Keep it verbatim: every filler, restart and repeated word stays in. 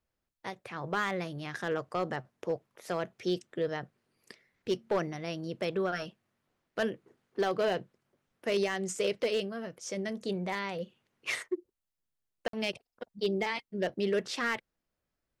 อ่ะแถวบ้านอะไรเงี้ยค่ะแล้วก็แบบพกซอสพริกหรือแบบพริกป่นอะไรอย่างนี้ไปด้วยปะเราก็แบบพยายามเซฟตัวเองว่าแบบฉันต้องกินได้ทำไงก็กินได้แบบมีรสชาติ